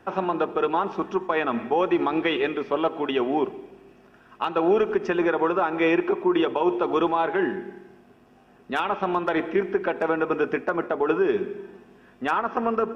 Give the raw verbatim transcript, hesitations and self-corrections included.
ஞானசம்பந்த பெருமான் சுற்றுப்பயணம் போதி மங்கை என்று சொல்லக்கூடிய ஊர். அந்த ஊருக்கு செல்லுகிற பொழுது அங்கே இருக்கக்கூடிய பௌத்த குருமார்கள் ஞானசம்பந்தரை தீர்த்து கட்ட வேண்டும் என்று திட்டமிட்ட பொழுது ஞானசம்பந்த